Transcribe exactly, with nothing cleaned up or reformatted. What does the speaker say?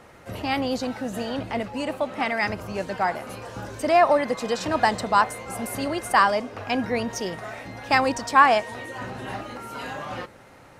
Pan-Asian cuisine and a beautiful panoramic view of the gardens. Today I ordered the traditional bento box, some seaweed salad, and green tea. Can't wait to try it.